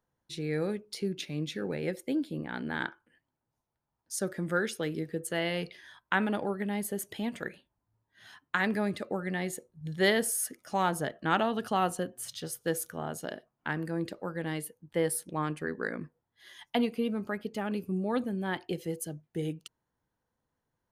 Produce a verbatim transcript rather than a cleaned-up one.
you to change your way of thinking on that. So conversely, you could say, I'm going to organize this pantry. I'm going to organize this closet, not all the closets, just this closet. I'm going to organize this laundry room. And you can even break it down even more than that if it's a big